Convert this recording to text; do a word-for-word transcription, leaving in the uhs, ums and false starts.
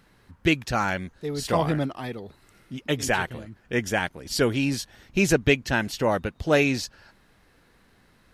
big time. They would star. Call him an idol. Exactly, exactly. So he's he's a big time star, but plays